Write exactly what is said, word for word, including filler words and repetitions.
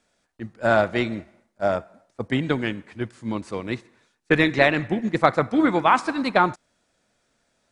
äh, wegen äh, Verbindungen knüpfen und so, nicht? Sie hat ihren kleinen Buben gefragt, sagt, Bubi, wo warst du denn die ganze Zeit?